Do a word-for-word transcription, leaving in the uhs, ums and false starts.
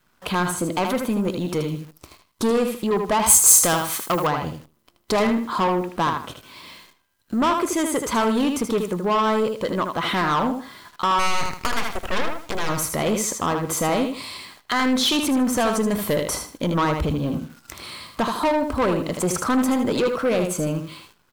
podcast in everything that you do. Give your best stuff away. Don't hold back. Marketers that tell you to give the why but not the how are unethical in our space, I would say, and shooting themselves in the foot, in my opinion. The whole point of this content that you're creating